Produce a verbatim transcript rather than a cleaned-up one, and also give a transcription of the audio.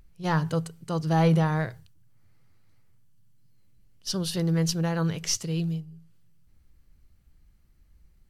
ja, dat, dat wij daar... Soms vinden mensen me daar dan extreem in.